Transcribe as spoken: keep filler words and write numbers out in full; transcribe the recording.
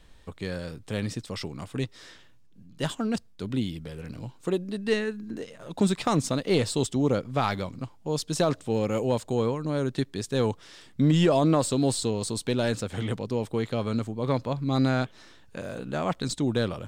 noen treningssituasjoner, fordi det har nødt til å bli bedre nivå. For det, det, det, konsekvensene er så store hver gang, da. Og spesielt for Å F K i år. Nå er det typisk, det er jo mye annet som også som spiller inn selvfølgelig på at Å F K ikke har vunnet fotballkamper, men eh, det har vært en stor del av det.